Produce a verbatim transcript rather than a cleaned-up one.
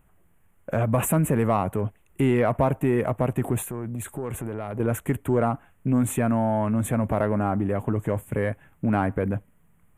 è abbastanza elevato e a parte, a parte questo discorso della, della scrittura non siano, non siano paragonabili a quello che offre un iPad.